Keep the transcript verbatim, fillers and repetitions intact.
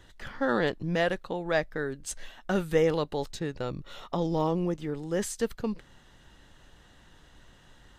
current medical records available to them, along with your list of complaints